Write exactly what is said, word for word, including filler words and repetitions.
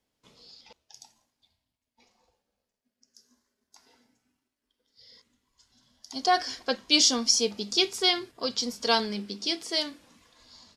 Итак, подпишем все петиции, очень странные петиции.